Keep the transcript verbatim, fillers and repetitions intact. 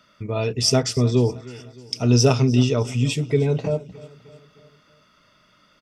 Weil ich sage es mal so, alle Sachen, die ich auf YouTube gelernt habe